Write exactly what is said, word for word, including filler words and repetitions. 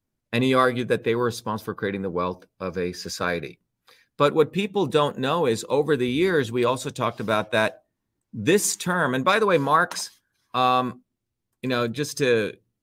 And he argued that they were responsible for creating the wealth of a society. But what people don't know is over the years, we also talked about that this term, and by the way, Marx, um, you know, just to